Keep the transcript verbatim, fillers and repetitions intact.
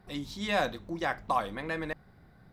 ไอ้เหี้ยเดี๋ยวกูอยากต่อยแม่งได้ไหมเนี่ย